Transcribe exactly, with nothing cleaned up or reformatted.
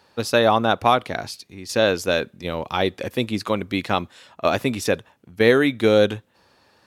to say on that podcast, he says that, you know, I, I think he's going to become, uh, I think he said, very good